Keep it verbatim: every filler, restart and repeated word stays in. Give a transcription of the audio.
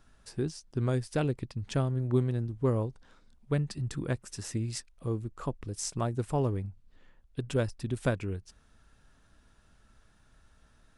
The most delicate and charming women in the world went into ecstasies over couplets like the following, addressed to the Federates.